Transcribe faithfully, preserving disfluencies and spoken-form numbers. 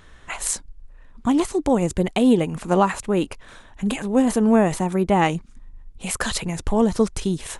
Yes. My little boy has been ailing for the last week, and gets worse and worse every day. He's cutting his poor little teeth.